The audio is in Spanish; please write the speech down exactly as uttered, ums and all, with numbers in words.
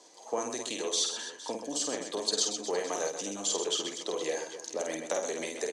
Juan de Quirós compuso entonces un poema latino sobre su victoria, lamentablemente